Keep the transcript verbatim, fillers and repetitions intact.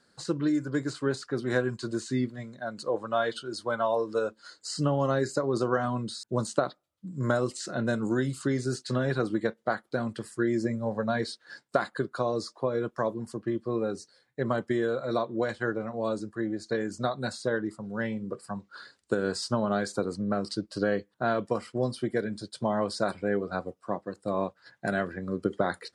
Possibly the biggest risk as we head into this evening and overnight is when all the snow and ice that was around, once that melts and then refreezes tonight as we get back down to freezing overnight, that could cause quite a problem for people, as it might be a, a lot wetter than it was in previous days, not necessarily from rain but from the snow and ice that has melted today. Uh, but once we get into tomorrow, Saturday, we'll have a proper thaw and everything will be back